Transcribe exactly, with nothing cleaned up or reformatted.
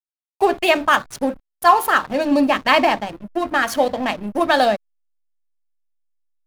กูเตรียมตัดชุดเจ้าสาวให้มึงมึงอยากได้แบบไหนมึงพูดมาโชว์ตรงไหนมึงพูดมาเลย